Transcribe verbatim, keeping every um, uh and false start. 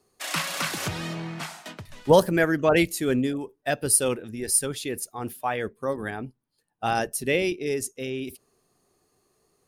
Welcome, everybody, to a new episode of the Associates on Fire program. Uh, today is a